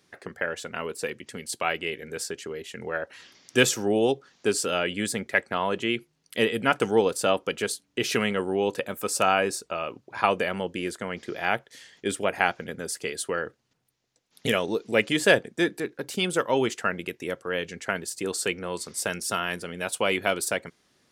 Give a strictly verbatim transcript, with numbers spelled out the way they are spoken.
comparison, I would say, between Spygate and this situation, where this rule, this uh, using technology, it, it, not the rule itself, but just issuing a rule to emphasize uh, how the M L B is going to act, is what happened in this case, where, you know, like you said, the, the teams are always trying to get the upper edge and trying to steal signals and send signs. I mean, that's why you have a second